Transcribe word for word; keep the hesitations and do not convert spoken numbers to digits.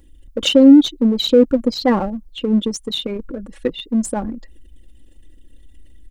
A change in the shape of the shell changes the shape of the fish inside.